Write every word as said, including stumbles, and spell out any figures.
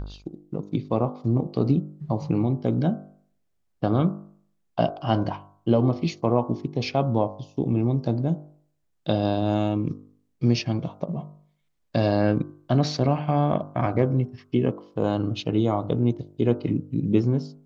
لو في فراغ في النقطة دي أو في المنتج ده، تمام، آه، هنجح. لو مفيش فراغ وفي تشبع في السوق من المنتج ده، آم، مش هنجح طبعا. آم، أنا الصراحة عجبني تفكيرك في المشاريع، وعجبني تفكيرك ال- البيزنس.